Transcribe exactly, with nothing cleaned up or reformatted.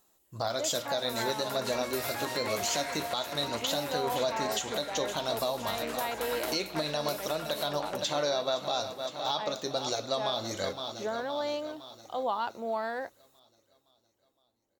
ભારત સરકારે નિવેદનમાં જણાવ્યું હતું કે વરસાદથી પાકને નુકસાન થયું હોવાથી છૂટક ચોખાના ભાવમાં એક મહિનામાં ત્રણ ટકાનો ઉછાળો આવ્યા બાદ આ પ્રતિબંધ લાદવામાં આવી રહ્યો છે.